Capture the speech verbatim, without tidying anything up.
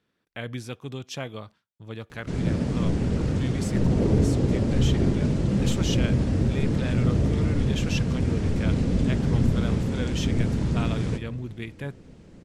elbizakodottsága, vagy akár a művészi kompromisszum képességében. De sose lép le erről a körről, ugye sose kanyarodik el Ekron fele, hogy felelősséget vállaljon ugye a múltbéli tett,